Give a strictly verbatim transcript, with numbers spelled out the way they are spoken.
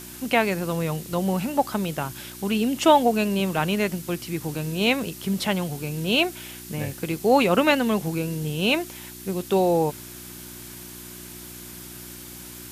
함께하게 돼서 너무 영, 너무 행복합니다. 우리 임초원 고객님, 라니네 등불티비 고객님, 김찬용 고객님, 네, 네. 그리고 여름의 눈물 고객님, 그리고 또